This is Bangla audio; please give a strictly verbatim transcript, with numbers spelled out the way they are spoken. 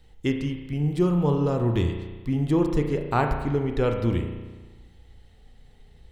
এটি পিঞ্জোর মল্লা রোডে পিঞ্জোর থেকে আট কিলোমিটার দূরে।